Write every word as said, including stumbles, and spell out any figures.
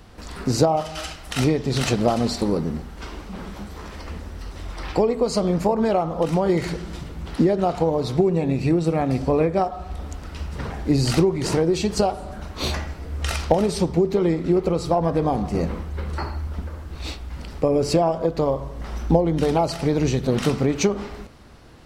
za dvije tisuće dvanaestu godinu. Koliko sam informiran od mojih jednako zbunjenih i uzrujanih kolega iz drugih središnjica, oni su putili jutros vama demantije. Pa vas ja, eto, molim da i nas pridružite u tu priču.